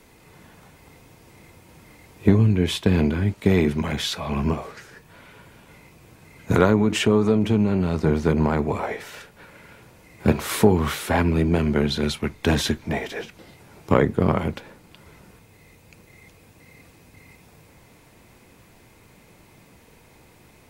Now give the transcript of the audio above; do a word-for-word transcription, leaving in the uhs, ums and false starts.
You understand, I gave my solemn oath that I would show them to none other than my wife and four family members as were designated by God.